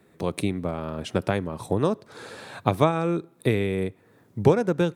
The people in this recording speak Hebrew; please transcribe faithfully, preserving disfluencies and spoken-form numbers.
פרקים בשנתיים האחרונות, אבל בוא נדבר